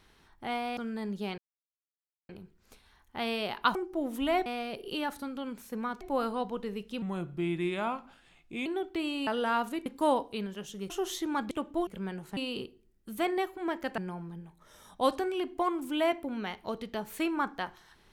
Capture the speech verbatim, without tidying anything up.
ε, τον εν γέννη. Ε, αυτό που βλέπω ε, ή αυτόν τον θυμάται που εγώ από τη δική μου εμπειρία είναι ότι καταλάβει το είναι το συγκεκριμένο σημαντικό το πώς συγκεκριμένο φαίνεται. Δεν έχουμε κατανόμενο. Όταν λοιπόν βλέπουμε ότι τα θύματα